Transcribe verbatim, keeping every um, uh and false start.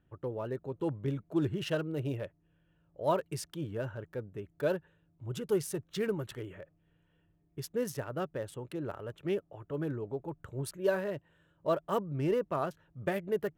Auto वाले को तो बिलकुल ही शर्म नहीं है और इसकी यह हरकत देखकर मुझे तो इससे चिढ़ मच गई है। इसने ज़्यादा पैसों के लालच में ऑटो में लोगों को ठूंस लिया है और अब मेरे पास बैठने तक